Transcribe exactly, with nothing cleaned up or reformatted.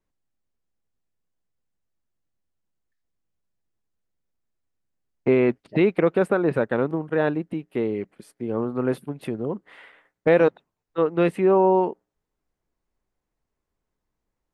Eh, sí, creo que hasta le sacaron un reality que, pues, digamos, no les funcionó, pero no, no he sido